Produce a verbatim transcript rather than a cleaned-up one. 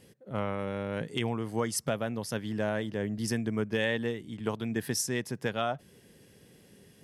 Euh, et on le voit, il se pavane dans sa villa, il a une dizaine de modèles, il leur donne des fessées, et cetera.